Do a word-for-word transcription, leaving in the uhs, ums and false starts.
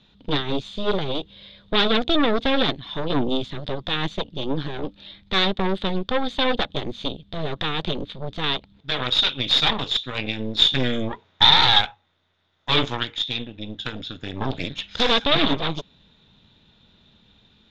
艾斯里話有啲澳洲人好容易受到加息影響，大部分高收入人士都有家庭負債。There are certainly some Australians who are overextended in terms of their mortgage. 佢話當然有